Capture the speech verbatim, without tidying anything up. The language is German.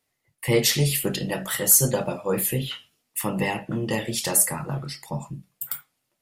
Fälschlich wird in der Presse dabei häufig von Werten der Richterskala gesprochen.